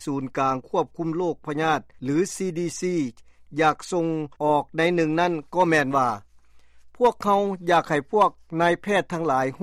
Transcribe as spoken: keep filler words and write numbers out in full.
ศูนย์กลางควบคุมโรคพยาธิหรือ ซี ดี ซี อยากส่งออกในหนึ่งนั้นก็แม่นว่าพวกเขาอยากให้พวกนายแพทย์ทั้งหลาย